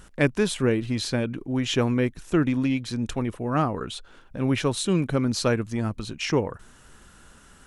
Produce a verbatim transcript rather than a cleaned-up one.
At this rate, he said, we shall make thirty leagues in twenty-four hours, and we shall soon come in sight of the opposite shore.